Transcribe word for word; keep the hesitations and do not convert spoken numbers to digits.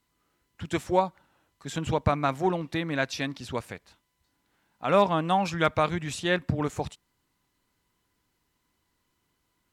Toutefois, que ce ne soit pas ma volonté, mais la tienne qui soit faite. » Alors un ange lui apparut du ciel pour le fortifier.